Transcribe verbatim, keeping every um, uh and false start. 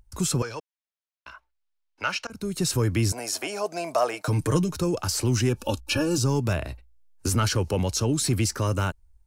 svojho Naštartujte svoj biznis výhodným balíkom produktov a služieb od ČSOB. S našou pomocou si vyskladá